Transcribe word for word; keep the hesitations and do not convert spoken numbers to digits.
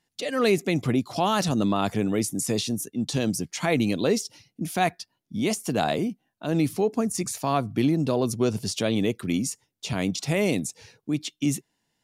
Generally, it's been pretty quiet on the market in recent sessions in terms of trading at least. In fact, yesterday, only four point six five billion dollars worth of Australian equities changed hands, which is